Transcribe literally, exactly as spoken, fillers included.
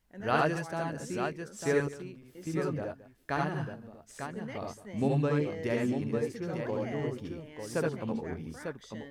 ꯔꯥꯖꯁꯊꯥꯟ ꯑꯁꯤ ꯁꯤꯜꯛ, ꯐꯤꯜꯝꯗ ꯀꯥꯟꯅꯍꯟꯕ, ꯃꯨꯝꯕꯥꯏ, ꯗꯦꯜꯂꯤ ꯏꯟꯗꯁꯇ꯭ꯔꯤꯌꯦꯜ ꯀꯣꯔꯤꯗꯣꯔꯒꯤ ꯁꯔꯨꯛ ꯑꯃ ꯑꯣꯏꯔꯤ꯫